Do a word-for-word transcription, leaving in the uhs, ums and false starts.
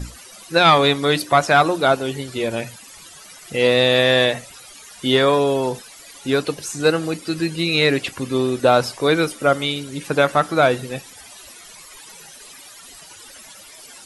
Não, o meu espaço é alugado hoje em dia, né? É... E eu... E eu tô precisando muito do dinheiro, tipo, do, das coisas pra mim ir fazer a faculdade, né?